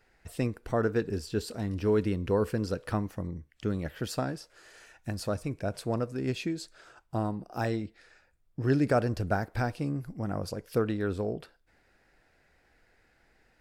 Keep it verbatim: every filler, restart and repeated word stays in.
I think part of it is just I enjoy the endorphins that come from doing exercise. And so I think that's one of the issues. Um, I really got into backpacking when I was like thirty years old.